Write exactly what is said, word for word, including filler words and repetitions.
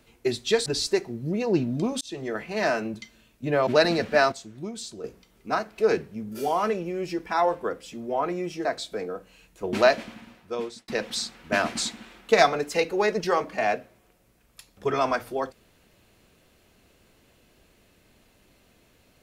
is just the stick really loose in your hand, you know, letting it bounce loosely. Not good. You want to use your power grips. You want to use your index finger to let those tips bounce. Okay, I'm going to take away the drum pad, put it on my floor.